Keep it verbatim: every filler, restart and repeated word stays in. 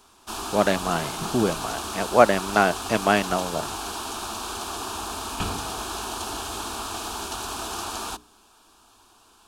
What am I? Who am I? And what am I, am I now? Lah?